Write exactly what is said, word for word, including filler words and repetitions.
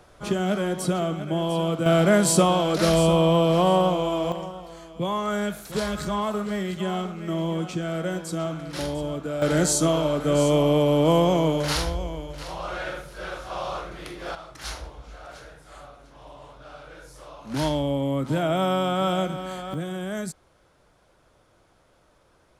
کرتم مادر سادات، با افتخار میگم نوکرتم مادر سادات، مادر